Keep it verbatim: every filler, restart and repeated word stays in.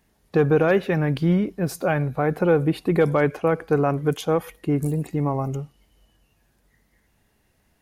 Der Bereich Energie ist ein weiterer wichtiger Beitrag der Landwirtschaft gegen den Klimawandel.